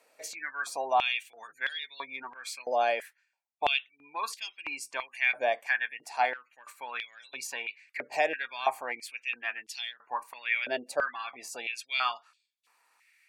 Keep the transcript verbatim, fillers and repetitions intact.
universal life or variable universal life, but most companies don't have that kind of entire portfolio, or at least a competitive offerings within that entire portfolio, and then term obviously as well.